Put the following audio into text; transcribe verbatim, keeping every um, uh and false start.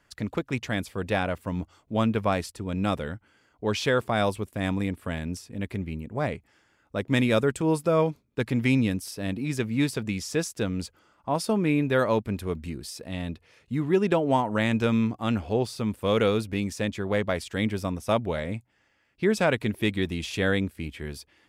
can quickly transfer data from one device to another or share files with family and friends in a convenient way. Like many other tools, though, the convenience and ease of use of these systems also mean they're open to abuse, and you really don't want random, unwholesome photos being sent your way by strangers on the subway. Here's how to configure these sharing features